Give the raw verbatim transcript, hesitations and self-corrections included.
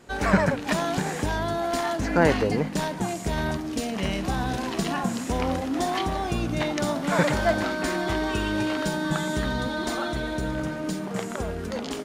疲れてるね。